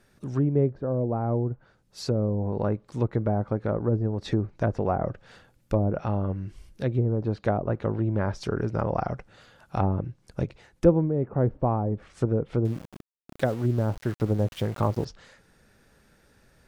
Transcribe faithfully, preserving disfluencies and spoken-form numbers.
remakes are allowed. So, like, looking back, like a Resident Evil two, that's allowed. But um, a game that just got, like, a remastered is not allowed. Um, like, Devil May Cry five for the for the got remastered for the next-gen consoles.